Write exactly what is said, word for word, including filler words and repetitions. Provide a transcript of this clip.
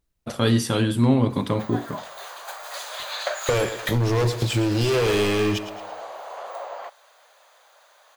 travailler sérieusement euh, quand t'es en cours, quoi. Ouais, donc je vois ce que tu veux dire et